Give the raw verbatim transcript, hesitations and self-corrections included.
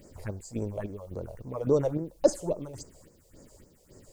خمسين مليون دولار. مارادونا من أسوأ من